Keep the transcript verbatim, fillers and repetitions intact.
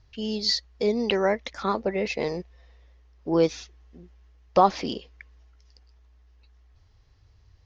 She's in direct competition with Buffy.